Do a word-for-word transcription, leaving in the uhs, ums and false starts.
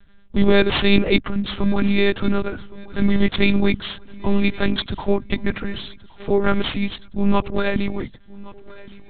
We wear the same aprons from one year to another, and we retain wigs, only thanks to court dignitaries, for Ramesses will not wear any wig.